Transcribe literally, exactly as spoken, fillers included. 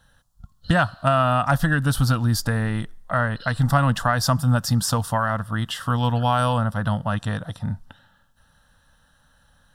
Yeah, uh, I figured this was at least a, all right, I can finally try something that seems so far out of reach for a little while, and if I don't like it, I can